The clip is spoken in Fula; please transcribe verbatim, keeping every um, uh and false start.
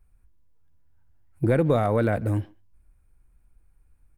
Garba wala ɗon.